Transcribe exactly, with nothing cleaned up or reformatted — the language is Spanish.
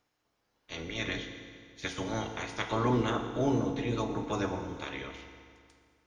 En Mieres se sumó a esta columna un nutrido grupo de voluntarios.